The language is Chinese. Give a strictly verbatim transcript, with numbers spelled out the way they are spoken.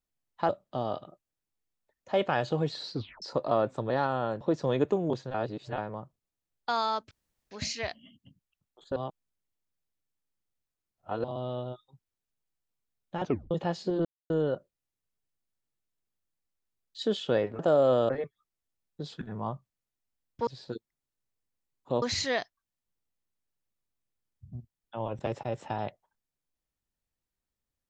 它呃，它一般来说会是从呃怎么样？会从一个动物身上学习来吗？呃，不是。是吗？完了，那这个东西它是是水的，是水吗？就是和，不是。让我再猜猜，